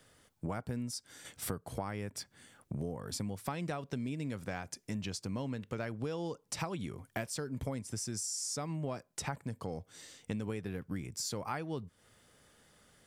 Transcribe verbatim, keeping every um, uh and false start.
Weapons for quiet wars. And we'll find out the meaning of that in just a moment, but I will tell you at certain points this is somewhat technical in the way that it reads. So I will